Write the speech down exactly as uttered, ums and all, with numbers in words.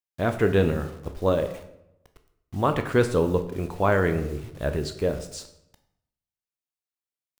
After dinner, a play. Monte Cristo looked inquiringly at his guests.